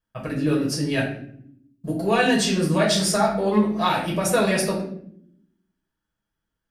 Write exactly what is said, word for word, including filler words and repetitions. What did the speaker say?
определенной цене. Буквально через два часа он... А, и поставил я стоп...